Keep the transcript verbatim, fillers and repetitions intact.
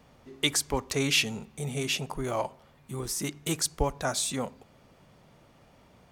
exportation in Haitian Creole. You will say exportation.